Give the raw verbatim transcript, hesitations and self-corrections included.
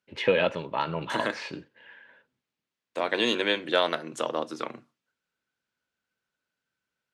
就要怎么把它弄得好吃。对啊，感觉你那边比较难找到这种